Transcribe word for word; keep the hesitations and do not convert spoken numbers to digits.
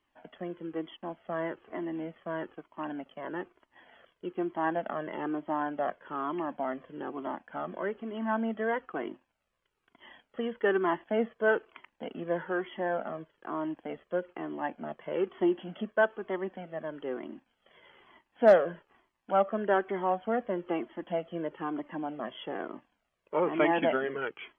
between conventional science and the new science of quantum mechanics. You can find it on Amazon dot com or Barnes and Noble dot com, or you can email me directly. Please go to my Facebook, the Eva Her Show on, on Facebook, and like my page so you can keep up with everything that I'm doing. So, welcome, Doctor Halsworth, and thanks for taking the time to come on my show. Oh, thank you very much.